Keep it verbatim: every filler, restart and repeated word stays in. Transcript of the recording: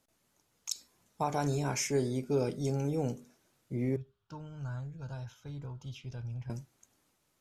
巴扎尼亚是一个应用于东南热带非洲地区的名称。